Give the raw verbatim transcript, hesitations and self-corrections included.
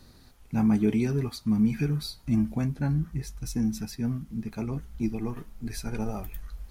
La mayoría de los mamíferos encuentran esta sensación de calor y dolor desagradable.